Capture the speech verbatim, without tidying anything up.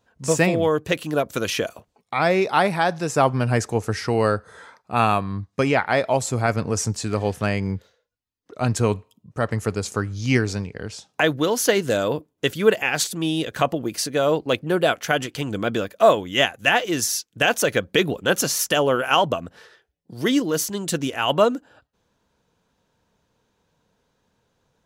before Same. picking it up for the show. I, I had this album in high school for sure. Um, but yeah, I also haven't listened to the whole thing until prepping for this for years and years. I will say, though, if you had asked me a couple weeks ago, like, no doubt Tragic Kingdom, I'd be like, oh, yeah, that is, that's like a big one. That's a stellar album. Re-listening to the album,